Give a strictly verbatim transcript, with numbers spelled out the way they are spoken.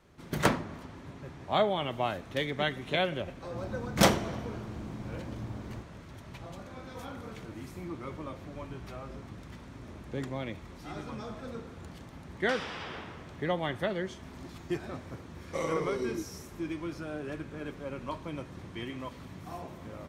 I want to buy it. Take it back to Canada. These things will go for like four hundred thousand. Big money. Good. If you don't mind feathers. Yeah. The motors, there was a, they had a, had a knock on a bearing knock. Oh. Yeah.